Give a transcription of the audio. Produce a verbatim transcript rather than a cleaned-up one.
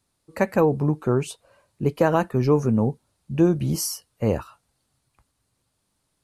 Cacao Bluckers, Les Caraques Jovenot, deux bis, r.